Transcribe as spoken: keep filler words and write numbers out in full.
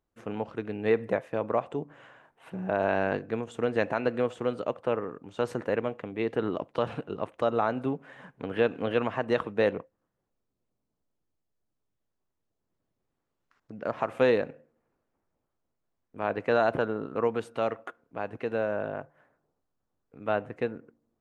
في المخرج انه يبدع فيها براحته. ف جيم اوف ثرونز، يعني انت عندك جيم اوف ثرونز اكتر مسلسل تقريبا كان بيقتل الابطال الابطال اللي عنده من غير من غير ما حد ياخد باله. ده حرفيا. بعد كده قتل روب ستارك، بعد كده بعد كده